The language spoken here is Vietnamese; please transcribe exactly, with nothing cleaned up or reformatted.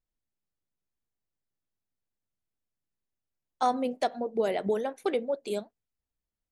Ờ, mình tập một buổi là bốn lăm phút đến một tiếng.